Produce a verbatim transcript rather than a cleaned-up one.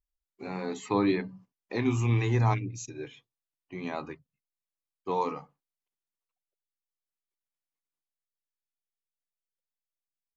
Ee, sorayım. En uzun nehir hangisidir? Dünyadaki. Doğru.